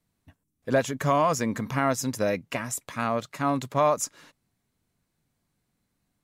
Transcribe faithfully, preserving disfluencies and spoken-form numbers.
Electric cars, in comparison to their gas-powered counterparts,